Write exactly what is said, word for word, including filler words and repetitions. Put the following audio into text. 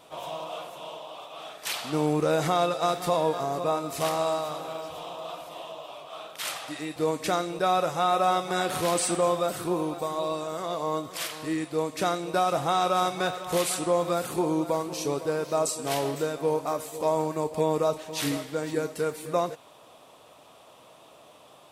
نور هل عطا ابوالفضل دید و کن در حرم خسرو و خوبان، دید و کن در حرم خسرو و خوبان، شده بس ناله و افغان و پر از شیوه طفلان.